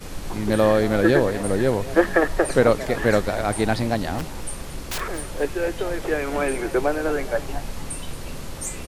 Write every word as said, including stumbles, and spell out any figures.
Y me lo, y me lo llevo, y me lo llevo. Pero, que, pero ¿a quién has engañado? Eso, eso decía mi mujer, que qué manera de engañar.